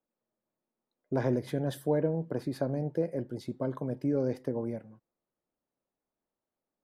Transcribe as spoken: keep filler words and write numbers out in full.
Las elecciones fueron, precisamente, el principal cometido de este gobierno.